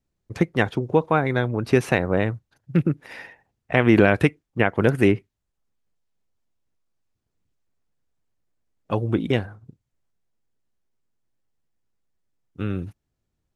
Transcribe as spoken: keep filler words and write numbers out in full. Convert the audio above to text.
Thích nhạc Trung Quốc quá, anh đang muốn chia sẻ với em. Em thì là thích nhạc của nước gì? Âu Mỹ à? Ừ.